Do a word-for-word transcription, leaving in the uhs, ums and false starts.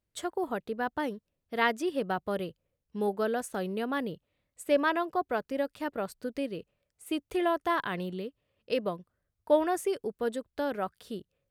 ପଛକୁ ହଟିବା ପାଇଁ ରାଜି ହେବା ପରେ ମୋଗଲ ସୈନ୍ୟମାନେ ସେମାନଙ୍କ ପ୍ରତିରକ୍ଷା ପ୍ରସ୍ତୁତିରେ ଶିଥିଳତା ଆଣିଲେ ଏବଂ କୌଣସି ଉପଯୁକ୍ତ ରକ୍ଷୀ